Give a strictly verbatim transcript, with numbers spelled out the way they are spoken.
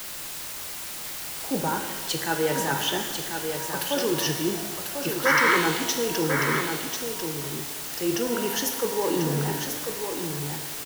Kuba, ciekawy jak zawsze, ciekawy jak zawsze, otworzył drzwi otworzył i wkroczył do magicznej dżungli. magicznej dżungli. W tej dżungli wszystko było inne, wszystko było inne.